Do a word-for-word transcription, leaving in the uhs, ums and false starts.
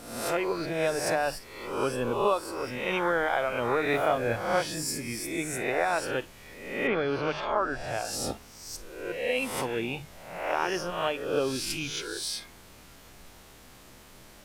tell you what was going to be on the test. It wasn't in the books. It wasn't anywhere. I don't know where they found the questions to these things they asked, but anyway, it was a much harder test. But thankfully, God isn't like those teachers.